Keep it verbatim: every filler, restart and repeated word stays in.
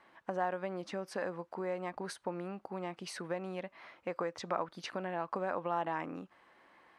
a zároveň něčeho, co evokuje nějakou vzpomínku, nějaký suvenýr, jako je třeba autíčko na dálkové ovládání.